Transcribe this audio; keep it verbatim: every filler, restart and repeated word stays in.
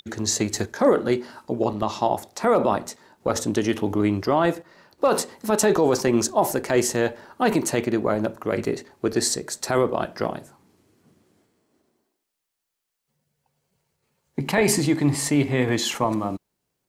You can see to currently a one and a half terabyte Western Digital Green drive, but if I take all the things off the case here, I can take it away and upgrade it with the six terabyte drive. The case, as you can see here, is from um,